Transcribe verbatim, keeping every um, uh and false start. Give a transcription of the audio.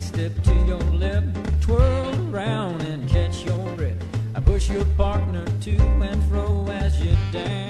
Step to your left, twirl around and catch your breath. I push your partner to and fro as you dance.